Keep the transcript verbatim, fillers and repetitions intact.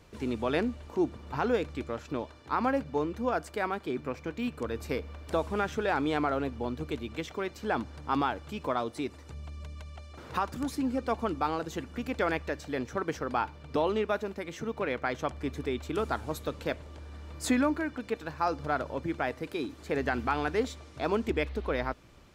তিনি বলেন, খুব ভালো একটি প্রশ্ন। আমার এক বন্ধু আজকে আমাকে এই প্রশ্নটিই করেছে। তখন আসলে আমি আমার অনেক বন্ধুকে জিজ্ঞেস করেছিলাম আমার কি করা উচিত। হাথুরু সিংহে তখন বাংলাদেশের ক্রিকেটে অনেকটা ছিলেন সর্বেসর্বা। দল নির্বাচন থেকে শুরু করে প্রায় সব কিছুতেই ছিল তার হস্তক্ষেপ। শ্রীলঙ্কার ক্রিকেটের হাল ধরার অভিপ্রায় থেকেই ছেড়ে যান বাংলাদেশ, এমনটি ব্যক্ত করে